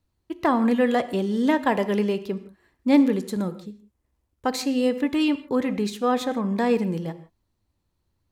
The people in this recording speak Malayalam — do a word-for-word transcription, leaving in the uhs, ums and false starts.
ഈ ടൗണിലുള്ള എല്ലാ കടകളിലേക്കും ഞാൻ വിളിച്ചു നോക്കി, പക്ഷേ എവിടെയും ഒരു ഡിഷ് വാഷർ ഉണ്ടായിരുന്നില്ല.